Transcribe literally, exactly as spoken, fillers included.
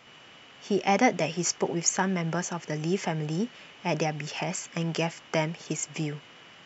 he added that he spoke with some members of the lee family at their behest and gave them his view